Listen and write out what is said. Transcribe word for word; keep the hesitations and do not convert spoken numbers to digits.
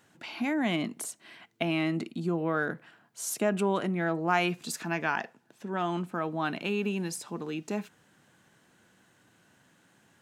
parent and your schedule in your life just kind of got thrown for a one eighty and is totally different.